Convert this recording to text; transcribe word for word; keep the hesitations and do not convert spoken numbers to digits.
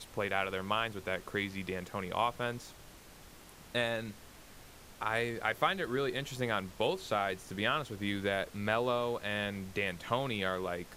played out of their minds with that crazy D'Antoni offense. And I, I find it really interesting on both sides, to be honest with you, that Melo and D'Antoni are like